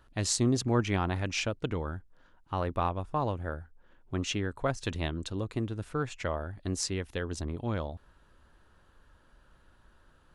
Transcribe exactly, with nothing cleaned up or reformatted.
As soon as Morgiana had shut the door, Ali Baba followed her, when she requested him to look into the first jar and see if there was any oil.